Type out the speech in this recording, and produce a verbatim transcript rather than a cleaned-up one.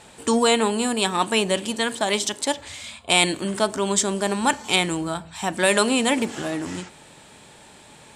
To N होंगे और यहाँ पे इधर की तरफ सारे स्ट्रक्चर एन, उनका क्रोमोसोम का नंबर एन होगा। हैप्लॉइड होंगे, इधर डिप्लॉइड होंगे।